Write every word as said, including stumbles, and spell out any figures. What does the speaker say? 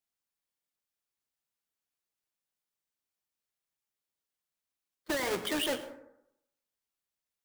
对，就是